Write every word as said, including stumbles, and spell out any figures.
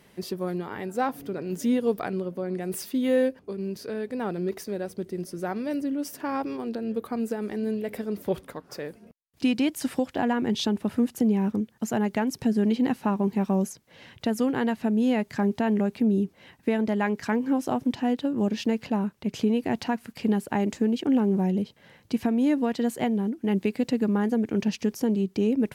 Manche wollen nur einen Saft und einen Sirup, andere wollen ganz viel. Und äh, genau, dann mixen wir das mit denen zusammen, wenn sie Lust haben. Und dann bekommen sie am Ende einen leckeren Fruchtcocktail. Die Idee zu Fruchtalarm entstand vor fünfzehn Jahren, aus einer ganz persönlichen Erfahrung heraus. Der Sohn einer Familie erkrankte an Leukämie. Während der langen Krankenhausaufenthalte wurde schnell klar, der Klinikalltag für Kinder ist eintönig und langweilig. Die Familie wollte das ändern und entwickelte gemeinsam mit Unterstützern die Idee, mit